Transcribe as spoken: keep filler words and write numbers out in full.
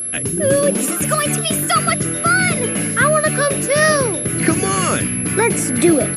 Ooh, this is going to be so much fun! I want to come too! Come on! Let's do it.